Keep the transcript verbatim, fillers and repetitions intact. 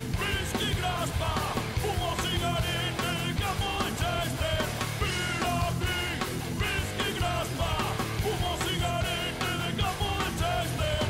Whisky graspa, fumo cigarette, grabbo en Chester. Fyra fling, whisky graspa, fumo cigarette, grabbo en Chester.